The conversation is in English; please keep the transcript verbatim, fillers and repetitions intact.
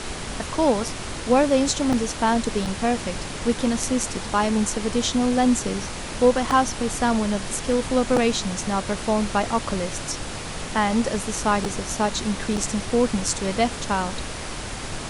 Of course, where the instrument is found to be imperfect, we can assist it by means of additional lenses, or perhaps by some one of the skillful operations now performed by oculists, and as the sight is of such increased importance to a deaf child,